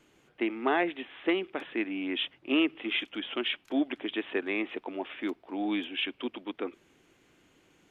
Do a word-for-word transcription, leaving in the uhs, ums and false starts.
Tem mais de cem parcerias entre instituições públicas de excelência, como a Fiocruz, o Instituto Butantan,